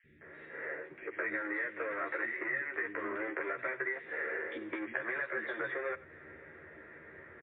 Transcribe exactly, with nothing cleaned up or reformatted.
el precandidato a presidente por Unión por la Patria, y también la presentación de